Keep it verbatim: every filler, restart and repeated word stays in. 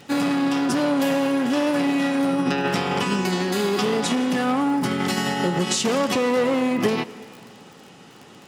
deliver you. Little did you know that your baby